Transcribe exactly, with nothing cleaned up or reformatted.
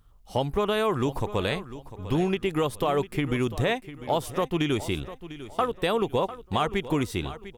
সম্প্ৰদায়ৰ লোকসকলে দুৰ্নীতিগ্ৰস্ত আৰক্ষীৰ বিৰুদ্ধে অস্ত্ৰ তুলি লৈছিল আৰু তেওঁলোকক মাৰপিট কৰিছিল।